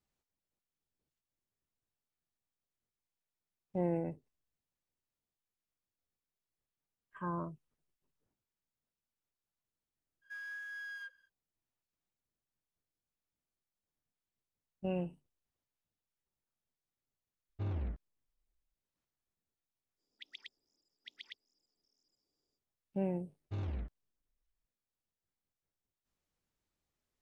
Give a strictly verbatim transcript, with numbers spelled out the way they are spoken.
हम्म। हाँ। हम्म। हम्म।